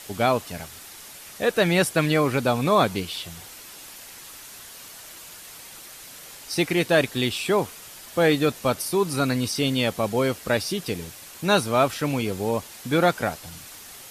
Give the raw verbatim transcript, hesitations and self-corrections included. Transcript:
бухгалтером. Это место мне уже давно обещано. Секретарь Клещев пойдет под суд за нанесение побоев просителю, назвавшему его бюрократом.